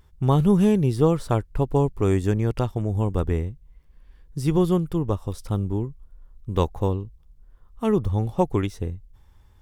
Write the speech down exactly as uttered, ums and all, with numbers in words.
মানুহে নিজৰ স্বাৰ্থপৰ প্ৰয়োজনীয়তাসমূহৰ বাবে জীৱ-জন্তুৰ বাসস্থানবোৰ দখল আৰু ধ্বংস কৰিছে।